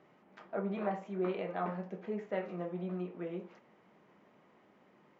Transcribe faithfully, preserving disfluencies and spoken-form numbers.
a really messy way and I'll have to place them in a really neat way